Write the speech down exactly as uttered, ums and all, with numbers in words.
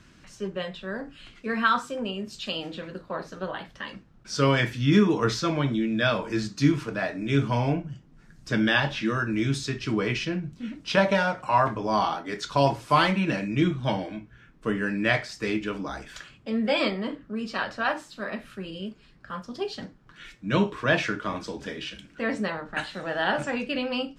Adventure, your housing needs change over the course of a lifetime. So if you or someone you know is due for that new home to match your new situation, mm-hmm. check out our blog. It's called Finding a New Home for Your Next Stage of Life. And then reach out to us for a free consultation. No pressure consultation. There's never pressure with us. Are you kidding me?